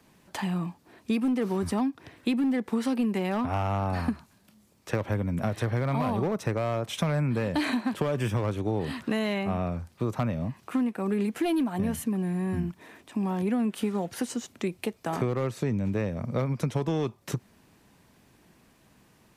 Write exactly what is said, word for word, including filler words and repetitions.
같아요. 이분들 뭐죠? 이분들 보석인데요. 아, 제가 발견했네. 아, 제가 발견한 건 어. 아니고 제가 추천을 했는데 좋아해 주셔가지고 네. 아, 뿌듯하네요. 그러니까 우리 리플레이님 아니었으면은 네. 음. 정말 이런 기회가 없었을 수도 있겠다. 그럴 수 있는데 아무튼 저도 듣